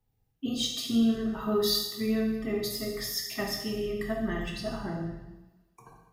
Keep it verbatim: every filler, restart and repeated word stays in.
Each team hosts three of their six Cascadia Cup matches at home.